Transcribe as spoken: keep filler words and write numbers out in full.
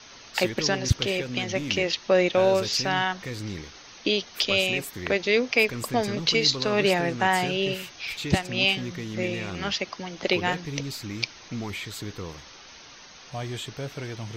Hay personas que piensan que es poderosa y que, pues yo digo que hay como mucha historia, ¿verdad? Y también, de, no sé, como intrigante.